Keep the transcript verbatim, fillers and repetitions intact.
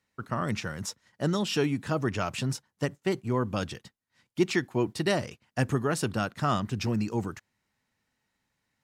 for car insurance, and they'll show you coverage options that fit your budget. Get your quote today at Progressive dot com to join the over